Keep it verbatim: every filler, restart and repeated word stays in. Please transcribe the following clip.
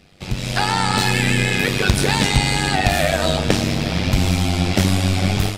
I could tell.